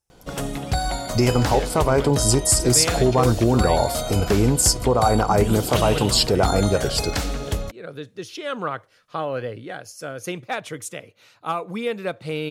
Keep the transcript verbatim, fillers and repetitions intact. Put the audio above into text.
Deren Hauptverwaltungssitz ist Kobern-Gondorf. In Rehns wurde eine eigene Verwaltungsstelle eingerichtet. The, the Shamrock holiday, yes, uh, Saint Patrick's Day. Uh, we ended up paying